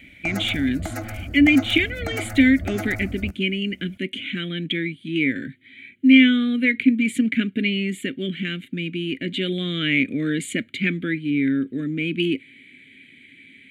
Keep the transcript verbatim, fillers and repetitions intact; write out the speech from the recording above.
insurance, and they generally start over at the beginning of the calendar year. Now, there can be some companies that will have maybe a July or a September year, or maybe